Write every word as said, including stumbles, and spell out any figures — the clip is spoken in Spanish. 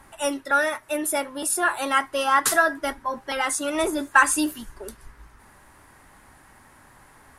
Entró en servicio en la Teatro de Operaciones del Pacífico.